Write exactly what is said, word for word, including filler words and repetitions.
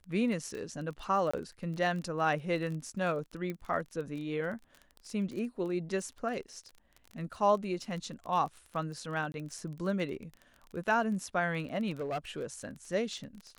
Venuses and Apollos, condemned to lie hid in snow three parts of the year, seemed equally displaced, and called the attention off from the surrounding sublimity without inspiring any voluptuous sensations.